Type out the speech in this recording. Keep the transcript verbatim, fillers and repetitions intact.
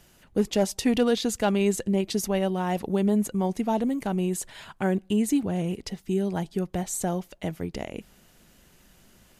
With just two delicious gummies, Nature's Way Alive Women's Multivitamin Gummies are an easy way to feel like your best self every day.